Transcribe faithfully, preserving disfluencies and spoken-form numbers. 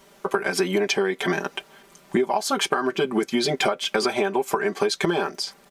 interpret as a unitary command. We have also experimented with using touch as a handle for in-place commands.